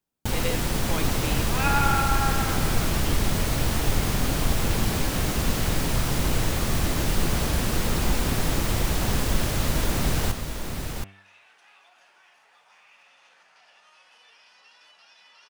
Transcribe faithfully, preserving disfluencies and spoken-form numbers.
It is going to be.